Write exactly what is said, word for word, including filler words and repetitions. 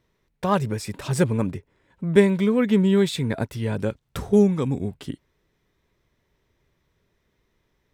ꯇꯥꯔꯤꯕꯁꯤ ꯊꯥꯖꯕ ꯉꯝꯗꯦ! ꯕꯦꯡꯒꯂꯣꯔꯒꯤ ꯃꯤꯑꯣꯏꯁꯤꯡꯅ ꯑꯇꯤꯌꯥꯗ ꯊꯣꯡ ꯑꯃ ꯎꯈꯤ꯫